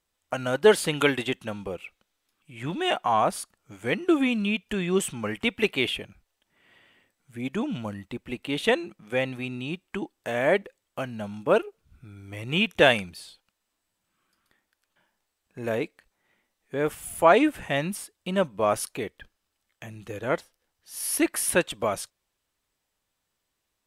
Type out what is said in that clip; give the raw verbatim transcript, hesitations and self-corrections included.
another single digit number. You may ask, when do we need to use multiplication? We do multiplication when we need to add a number many times. Like, you have five hens in a basket and there are six such baskets.